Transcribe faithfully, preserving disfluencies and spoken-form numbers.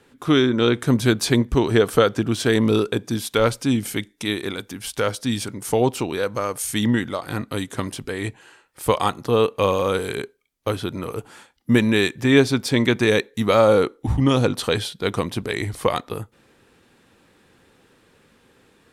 kunne noget komme til at tænke på her før, det du sagde med, at det største I fik, eller det største I sådan foretog, ja, var Femølejren, og I kom tilbage forandret og, og sådan noget. Men øh, det jeg så tænker, det er, at I var et hundrede og halvtreds, der kom tilbage forandret.